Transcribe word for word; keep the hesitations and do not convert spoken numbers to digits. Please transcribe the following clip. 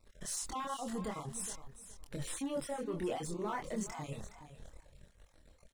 the star of the dance. The theatre will be as light as day.